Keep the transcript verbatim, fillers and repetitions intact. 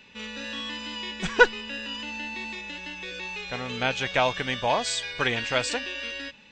Kind of a magic alchemy boss. Pretty interesting.